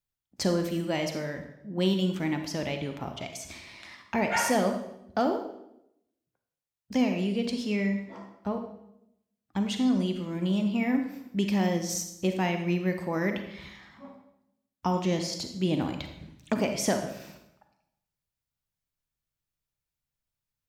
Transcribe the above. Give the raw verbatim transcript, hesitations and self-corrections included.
So if you guys were waiting for an episode, I do apologize. All right, so, oh, there, you get to hear, oh, I'm just going to leave Rooney in here because if I re-record, I'll just be annoyed. Okay, so,